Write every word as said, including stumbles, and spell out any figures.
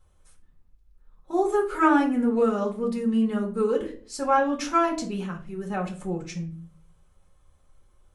All the crying in the world will do me no good, so I will try to be happy without a fortune.